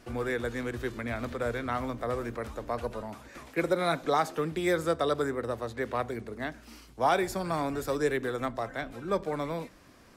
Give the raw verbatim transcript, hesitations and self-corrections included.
போது எல்லாத்தையும் வெரிஃபை பண்ணி அனுப்புகிறாரு. நாங்களும் தளபதி படத்தை பார்க்க போகிறோம். கிட்டத்தட்ட நான் லாஸ்ட் டுவெண்ட்டி இயர்ஸ் தான் தளபதி படத்தை ஃபஸ்ட் டே பார்த்துக்கிட்டு இருக்கேன். வாரிசும் நான் வந்து சவுதி அரேபியாவில் தான் பார்த்தேன். உள்ளே போனதும்